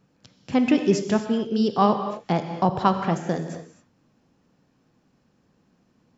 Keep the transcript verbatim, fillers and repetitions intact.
Kendrick is dropping me off at Opal Crescent